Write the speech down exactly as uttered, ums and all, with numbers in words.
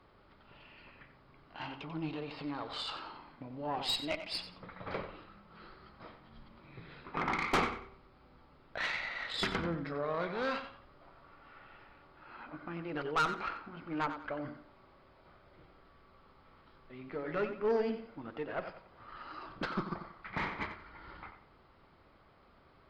Uh, do I need anything else? My wire snips. Screwdriver. I may need a lamp. Where's my lamp gone? There you go, light boy. Well, I did have.